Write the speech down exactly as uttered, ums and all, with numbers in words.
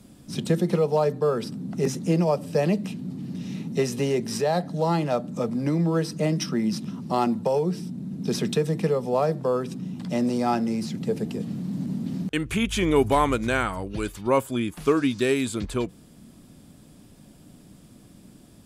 Certificate of live birth is inauthentic is the exact lineup of numerous entries on both the certificate of live birth and the on-knee certificate. Impeaching Obama now with roughly thirty days until